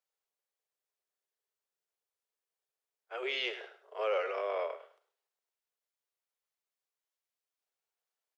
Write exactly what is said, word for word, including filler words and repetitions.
Ah oui, oh là là.